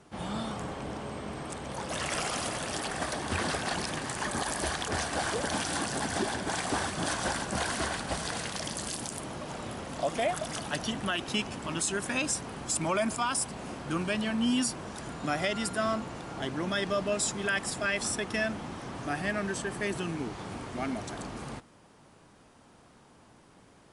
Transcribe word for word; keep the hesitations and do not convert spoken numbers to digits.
Okay, I keep my kick on the surface, small and fast, don't bend your knees, my head is down, I blow my bubbles, relax five seconds, my hand on the surface, don't move. One more time.